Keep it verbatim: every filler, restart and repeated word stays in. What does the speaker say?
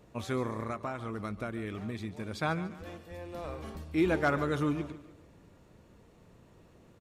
el seu repàs alimentari el més interessant, i la Carme Gasull,